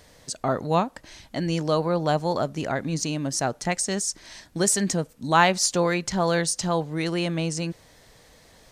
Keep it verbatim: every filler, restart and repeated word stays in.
Art Walk in the lower level of the Art Museum of South Texas. Listen to live storytellers tell really amazing